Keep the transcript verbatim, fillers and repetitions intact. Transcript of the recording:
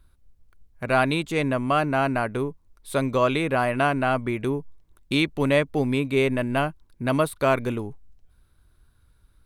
ਰਾਨੀ ਚੇਨੰਮਾ ਨਾ ਨਾਡੂ, ਸੰਗੋੱਲੀ ਰਾਯੱਣਾ ਨਾ ਬੀਡੂ, ਈ ਪੁਨਯ ਭੂਮੀ ਗੇ ਨੰਨਾ ਨਮਸਕਾਰਗਲੂ!